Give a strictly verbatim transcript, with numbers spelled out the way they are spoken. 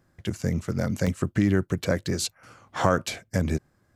thing for them. Thank for Peter. Protect his heart and his